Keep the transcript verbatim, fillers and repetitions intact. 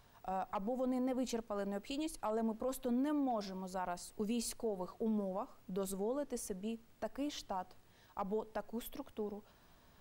або вони не вичерпали необхідність, але ми просто не можемо зараз у військових умовах дозволити собі такий штат або таку структуру.